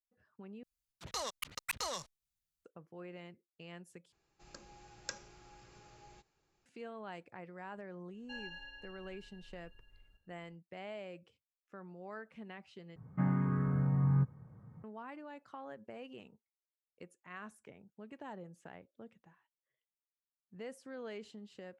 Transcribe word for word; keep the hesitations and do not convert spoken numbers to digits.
when you avoidant and secure, feel like I'd rather leave the relationship than beg for more connection. And why do I call it begging? It's asking. Look at that insight. Look at that. This relationship